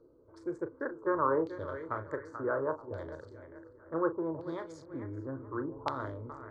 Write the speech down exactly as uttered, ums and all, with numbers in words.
is the fifth generation of Context C I S planners, and with the enhanced speed and three times